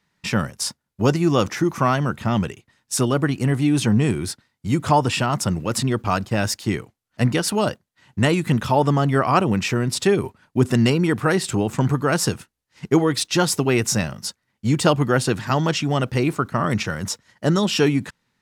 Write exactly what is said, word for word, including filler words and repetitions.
Insurance. Whether you love true crime or comedy, celebrity interviews or news, you call the shots on what's in your podcast queue. And guess what? Now you can call them on your auto insurance too with the Name Your Price tool from Progressive. It works just the way it sounds. You tell Progressive how much you want to pay for car insurance, and they'll show you